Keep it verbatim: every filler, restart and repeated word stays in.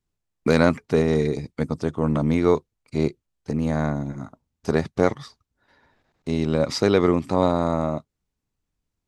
Delante me encontré con un amigo que tenía tres perros y le, o sea, le preguntaba,